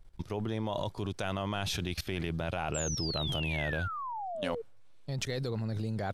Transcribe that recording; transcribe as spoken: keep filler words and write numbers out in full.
probléma, akkor utána a második fél évben rá lehet durrantani erre. Jó. Én csak egy dolgom mondok Lingard